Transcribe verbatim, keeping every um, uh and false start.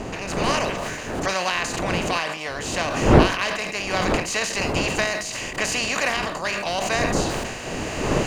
It's modeled for the last twenty-five years. So I, I think that you have a consistent defense. Because, see, you can have a great offense,